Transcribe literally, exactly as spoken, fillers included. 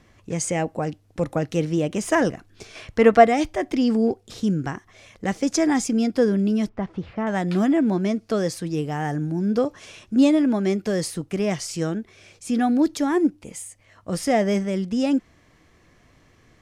ya sea cual, por cualquier vía que salga. Pero para esta tribu Himba, la fecha de nacimiento de un niño está fijada no en el momento de su llegada al mundo, ni en el momento de su creación, sino mucho antes, o sea, desde el día en